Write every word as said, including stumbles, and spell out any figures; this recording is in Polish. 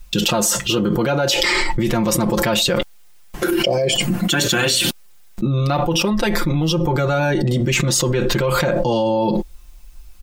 Czas, żeby pogadać. Witam Was na podcaście. Cześć. Cześć, cześć. Na początek może pogadalibyśmy sobie trochę o